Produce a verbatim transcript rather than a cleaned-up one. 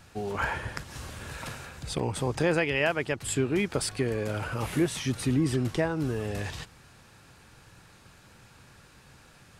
Ils sont, sont très agréables à capturer parce que, en plus, j'utilise une canne... Euh,